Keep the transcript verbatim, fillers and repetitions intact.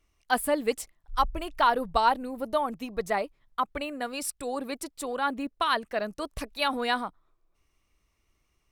ਅਸਲ ਵਿੱਚ, ਆਪਣੇ ਕਾਰੋਬਾਰ ਨੂੰ ਵਧਾਉਣ ਦੀ ਬਜਾਏ ਆਪਣੇ ਨਵੇਂ ਸਟੋਰ ਵਿੱਚ ਚੋਰਾਂ ਦੀ ਭਾਲ ਕਰਨ ਤੋਂ ਥੱਕਿਆ ਹੋਇਆ ਹਾਂ।